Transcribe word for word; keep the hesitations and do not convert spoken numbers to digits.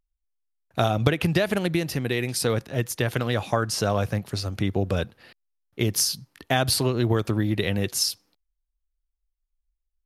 Um, but it can definitely be intimidating. So it, it's definitely a hard sell, I think, for some people, but it's absolutely worth the read. And it's,